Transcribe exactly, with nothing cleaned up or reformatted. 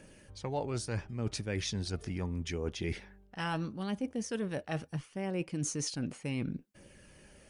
So what was the motivations of the young Georgie? Um, well, I think there's sort of a, a fairly consistent theme.